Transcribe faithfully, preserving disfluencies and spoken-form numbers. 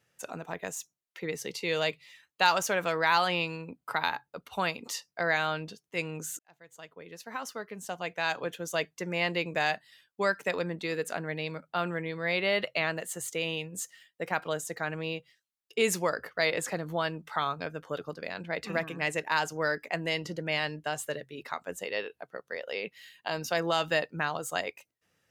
on the podcast previously too, like that was sort of a rallying cry, a point around things, efforts like wages for housework and stuff like that, which was like demanding that work that women do that's unrenum- unremunerated and that sustains the capitalist economy is work, right? It's kind of one prong of the political demand, right? To mm-hmm. recognize it as work and then to demand thus that it be compensated appropriately. Um, so I love that Mal is like,